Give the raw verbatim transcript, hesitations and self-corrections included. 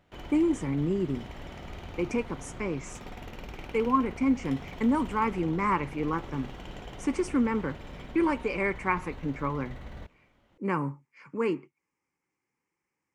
Things are needy. They take up space. They want attention, and they'll drive you mad if you let them. So just remember, you're like the air traffic controller. No, wait.